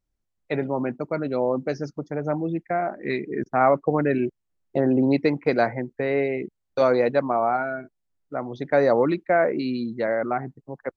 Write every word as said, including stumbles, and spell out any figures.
En el momento cuando yo empecé a escuchar esa música, eh, estaba como en el en el límite en que la gente todavía llamaba la música diabólica y ya la gente como que